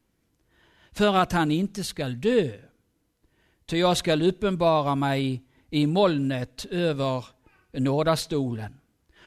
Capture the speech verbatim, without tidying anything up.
för att han inte skall dö. Ty jag skall uppenbara mig i molnet över nådastolen.